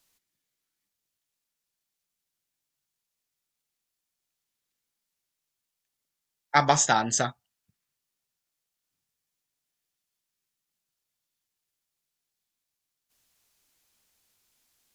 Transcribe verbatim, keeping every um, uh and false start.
Abbastanza.